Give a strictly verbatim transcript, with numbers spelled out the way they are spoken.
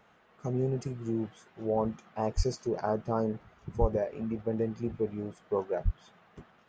Community groups want access to airtime for their independently produced programs.